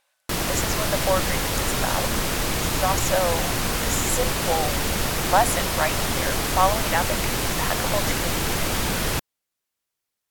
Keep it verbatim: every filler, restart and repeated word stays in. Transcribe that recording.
This is what the four agreement is about. This is also a simple lesson right here, following it up and impeccable to